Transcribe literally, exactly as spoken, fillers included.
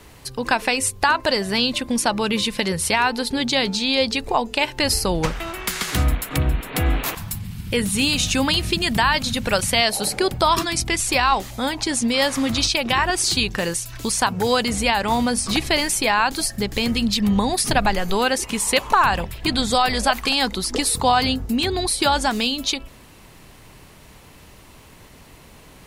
O café está presente com sabores diferenciados no dia a dia de qualquer pessoa. Existe uma infinidade de processos que o tornam especial antes mesmo de chegar às xícaras. Os sabores e aromas diferenciados dependem de mãos trabalhadoras que separam e dos olhos atentos que escolhem minuciosamente